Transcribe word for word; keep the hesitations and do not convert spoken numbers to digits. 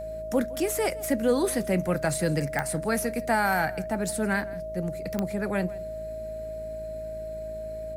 ¿Por qué se, se produce esta importación del caso? ¿Puede ser que esta, esta persona, esta mujer de cuarenta